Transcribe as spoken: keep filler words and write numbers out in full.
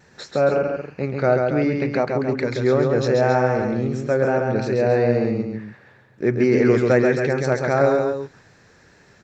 estar en cada tweet, en cada publicación, ya sea en Instagram, ya sea en, en los trailers que han sacado.